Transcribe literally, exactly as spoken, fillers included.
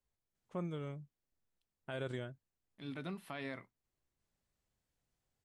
¿Cuándo no? A ver arriba. El Return Fire.